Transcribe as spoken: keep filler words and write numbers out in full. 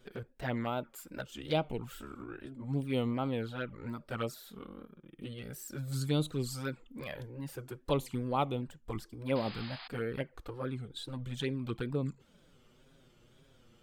temat, znaczy ja poruszy, mówiłem mamie, że no teraz jest w związku z nie, niestety Polskim Ładem, czy Polskim Nieładem, jak, jak kto woli, no bliżej mu do tego,